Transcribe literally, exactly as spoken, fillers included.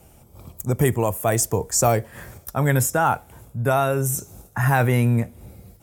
the people off Facebook. So I'm going to start. Does having